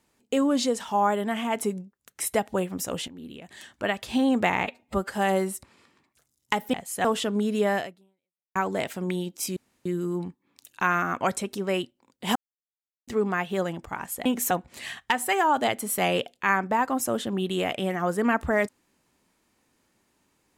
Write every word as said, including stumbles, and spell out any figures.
it was just hard, and I had to step away from social media. But I came back because I think social media, again, outlet for me to um, articulate help through my healing process. So I say all that to say I'm back on social media, and I was in my prayer